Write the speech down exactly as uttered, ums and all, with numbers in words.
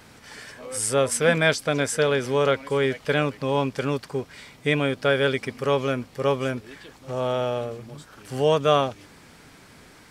Za sve meštane sela iz Dvora koji trenutno u ovom trenutku imaju taj veliki problem, problem a, voda,